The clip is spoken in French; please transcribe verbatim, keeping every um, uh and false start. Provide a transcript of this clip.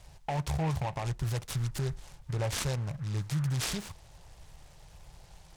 Entre autres, on va parler de tes activités de la chaîne Les Geeks des Chiffres.